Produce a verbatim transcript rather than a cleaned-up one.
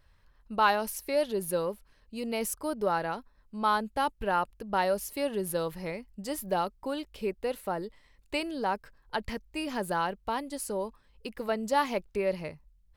Biosphere reserve UNESCO ਦੁਆਰਾ ਮਾਨਤਾ ਪ੍ਰਾਪਤ ਬਾਇਓਸਫੀਅਰ ਰਿਜ਼ਰਵ ਹੈ, ਜਿਸ ਦਾ ਕੁੱਲ ਖੇਤਰਫਲ ਤਿੰਨ ਲੱਖ ਅਠੱਤੀ ਹਜ਼ਾਰ ਪੰਜ ਸੌ ਇਕਵੰਜਾ ਹੈਕਟੇਅਰ ਹੈ।